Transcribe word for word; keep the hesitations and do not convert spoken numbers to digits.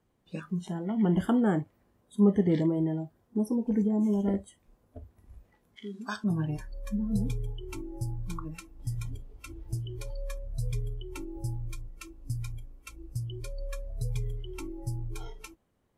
incha allah man de xam naa ne su ma tëddee damay nelaw na sama kuddu jàmm la ràcc. baax na Maria.